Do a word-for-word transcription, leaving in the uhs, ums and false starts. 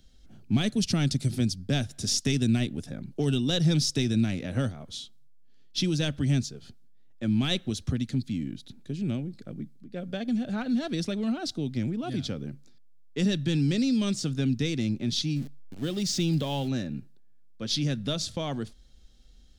Mike was trying to convince Beth to stay the night with him, or to let him stay the night at her house. She was apprehensive, and Mike was pretty confused because, you know, we got, we, we got back in hot and heavy. It's like we're in high school again. We love yeah. each other. It had been many months of them dating, and she really seemed all in, but she had thus far refused